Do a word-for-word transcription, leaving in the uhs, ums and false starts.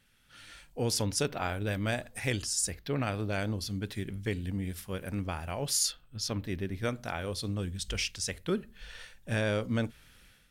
Og sånn sett er det med helsesektoren, er det er noe som betyr veldig mye for enhver av oss. Samtidig, ikke sant? Det er jo også Norges største sektor. Men